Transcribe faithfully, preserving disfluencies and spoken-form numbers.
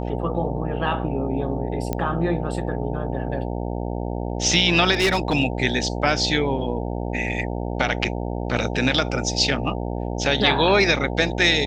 sí fue como muy rápido, digamos, ese cambio y no se terminó de entender. Sí, no le dieron como que el espacio eh, para que para tener la transición, ¿no? O sea, claro. Llegó y de repente